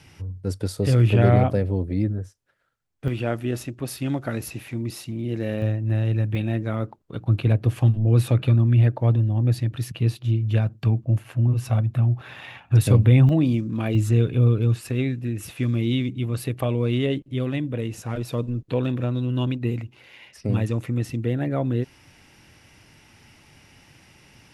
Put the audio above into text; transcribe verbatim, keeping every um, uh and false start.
das pessoas que Eu poderiam já, estar envolvidas. eu já vi assim por cima, cara, esse filme sim, ele é, né, ele é bem legal, é com aquele ator famoso, só que eu não me recordo o nome, eu sempre esqueço de, de ator, confundo, sabe? Então, eu sou Sim. bem ruim, mas eu, eu, eu sei desse filme aí, e você falou aí, e eu lembrei, sabe? Só não tô lembrando do nome dele, Sim. mas é um filme assim bem legal mesmo.